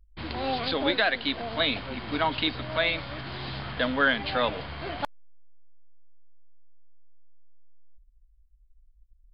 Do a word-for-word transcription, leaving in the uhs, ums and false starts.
So we got to keep it clean. If we don't keep it clean, then we're in trouble.